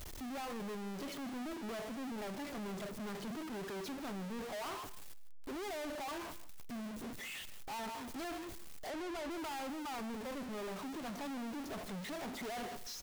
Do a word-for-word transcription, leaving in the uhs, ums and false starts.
Giao thì mình chắc không biết được, thế nên là chắc là mình tập mà chính thức người cởi chữ là mình vui khó. Đúng rồi, khó. Ừ. À, nhưng, nhưng mà, nhưng mà, nhưng mà mình có được người là không biết làm sao mình cứ tập chỉnh trước là chuyện.